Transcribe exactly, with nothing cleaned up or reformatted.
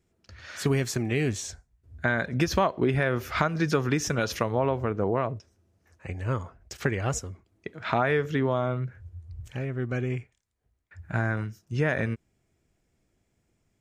So we have some news. Uh, guess what? We have hundreds of listeners from all over the world. I know. It's pretty awesome. Hi, everyone. Hi, everybody. Um, yeah, and